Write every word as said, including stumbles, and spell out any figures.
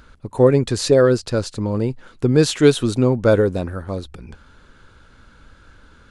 According to Sarah's testimony, the mistress was no better than her husband.